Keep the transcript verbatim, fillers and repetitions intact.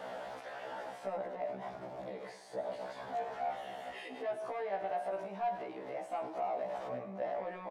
för den. Exakt. Jag skojar bara för att vi hade ju det samtalet mm. och nu